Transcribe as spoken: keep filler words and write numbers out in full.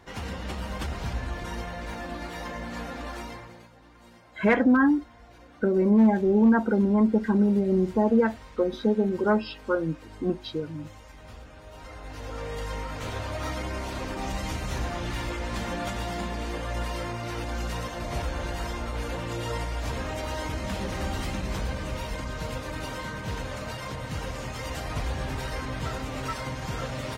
Hermann provenía de una prominente familia unitaria con sede en Grosse Pointe, Michigan.